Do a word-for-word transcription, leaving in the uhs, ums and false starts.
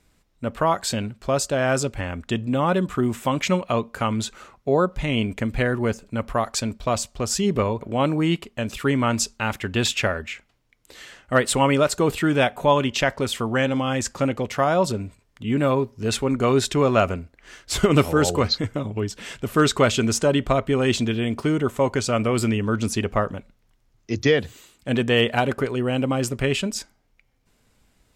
Naproxen plus diazepam did not improve functional outcomes or pain compared with naproxen plus placebo one week and three months after discharge. All right, Swami, let's go through that quality checklist for randomized clinical trials, and you know this one goes to eleven. So the first question, always the first question: the study population, did it include or focus on those in the emergency department? It did. And did they adequately randomize the patients?